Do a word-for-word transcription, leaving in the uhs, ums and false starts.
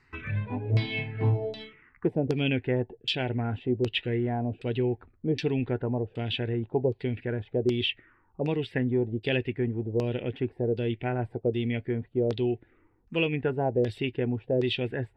Köszöntöm Önöket, Sármási Bocskai János vagyok. Műsorunkat a Marosvásárhelyi Kobak Könyvkereskedés, a Marosszentgyörgyi Keleti Könyvudvar, a Csíkszeredai Pál Akadémia könyvkiadó, valamint az Ábel Székelymustád és az